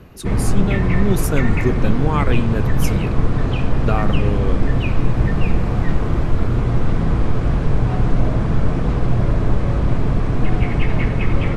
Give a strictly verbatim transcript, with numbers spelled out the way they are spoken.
în sine nu se învârte, nu are inerție, dar